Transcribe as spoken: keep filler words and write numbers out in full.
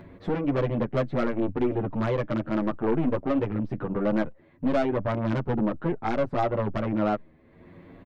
சுருங்கி வருகின்ற கிளட்ச் அழகிய பிடியில் இருக்கும் ஆயிரக்கணக்கான மக்களோடு இந்த குழந்தைகளும் சிக்கொண்டுள்ளனர். நிராயுத பாணியான பொதுமக்கள் அரசு ஆதரவு படையினரால்